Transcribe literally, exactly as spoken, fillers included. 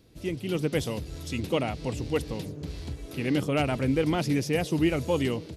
cien kilos de peso, sin Cora, por supuesto. Quiere mejorar, aprender más y desea subir al podio.